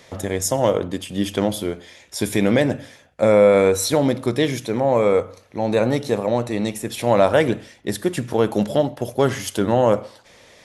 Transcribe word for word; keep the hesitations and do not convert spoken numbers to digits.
Intéressant euh, d'étudier justement ce, ce phénomène. Euh, si on met de côté justement euh, l'an dernier qui a vraiment été une exception à la règle, est-ce que tu pourrais comprendre pourquoi justement euh,